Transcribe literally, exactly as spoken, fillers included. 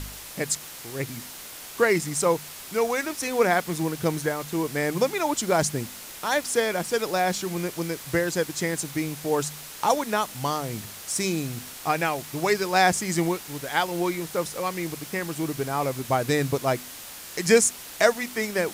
That's crazy. Crazy. So, you know, we'll end up seeing what happens when it comes down to it, man. Let me know what you guys think. I've said, I said it last year when the, when the Bears had the chance of being forced. I would not mind seeing, uh, now, the way that last season with, with the Allen Williams stuff, so, I mean, but the cameras would have been out of it by then, but, like, it just everything that